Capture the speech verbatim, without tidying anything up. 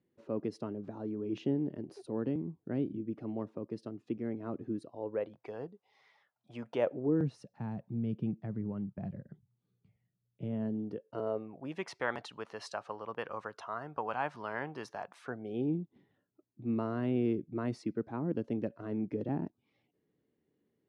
focused on evaluation and sorting, right? You become more focused on figuring out who's already good. You get worse at making everyone better. And um, we've experimented with this stuff a little bit over time, but what I've learned is that for me, my my superpower, the thing that I'm good at,